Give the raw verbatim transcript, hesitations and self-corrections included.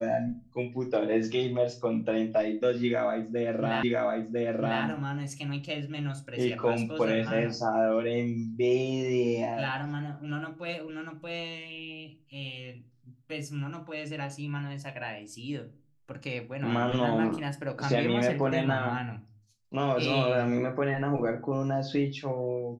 eran computadores gamers con treinta y dos gigabytes de RAM, gigabytes de RAM. Claro, mano, es que no hay que menospreciar las cosas, mano. Y con procesador Nvidia. Claro, mano, uno no puede, uno no puede, eh, pues uno no puede ser así, mano, desagradecido. Porque, bueno, hay unas máquinas, pero cambiemos el tema, mano. No, eh, no, a mí me ponen a jugar con una Switch o